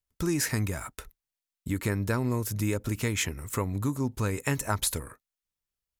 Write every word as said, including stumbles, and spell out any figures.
please hang up. You can download the application from Google Play and App Store.